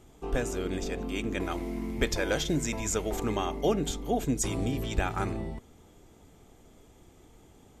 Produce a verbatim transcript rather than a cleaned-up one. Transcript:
persönlich entgegengenommen. Bitte löschen Sie diese Rufnummer und rufen Sie nie wieder an.